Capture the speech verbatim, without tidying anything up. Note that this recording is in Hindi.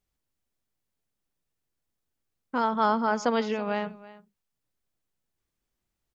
हाँ हाँ हाँ, समझ रही हूँ मैं।